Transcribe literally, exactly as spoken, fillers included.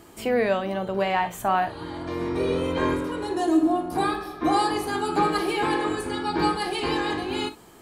Serial, you know, the way I saw it.